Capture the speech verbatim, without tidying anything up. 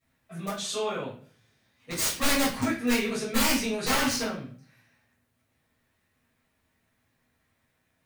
of much soil. It sprang up quickly. It was amazing. It was awesome.